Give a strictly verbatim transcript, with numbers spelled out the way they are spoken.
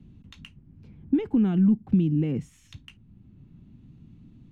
make una look me less.